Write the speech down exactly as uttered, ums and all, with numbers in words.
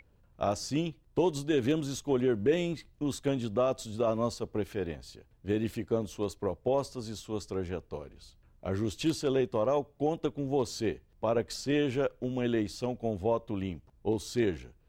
Assim, todos devemos escolher bem os candidatos da nossa preferência, verificando suas propostas e suas trajetórias. A Justiça Eleitoral conta com você para que seja uma eleição com voto limpo, ou seja,